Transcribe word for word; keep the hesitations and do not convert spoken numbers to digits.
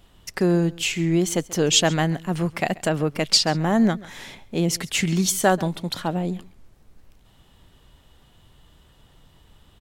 que tu es cette chamane avocate, avocate chamane, et est-ce que tu lis ça dans ton travail ?